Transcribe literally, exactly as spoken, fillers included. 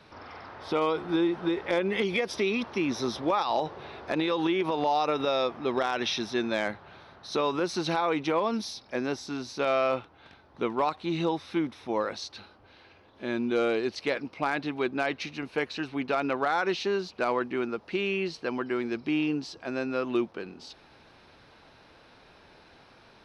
So the, the and he gets to eat these as well, and he'll leave a lot of the the radishes in there. So this is Howie Jones, and this is uh, the Rocky Hill Food Forest, and uh, it's getting planted with nitrogen fixers. We've done the radishes, now we're doing the peas, then we're doing the beans, and then the lupins.